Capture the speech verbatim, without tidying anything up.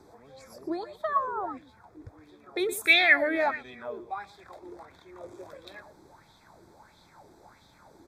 Squeeze them. Be scared. Hurry up.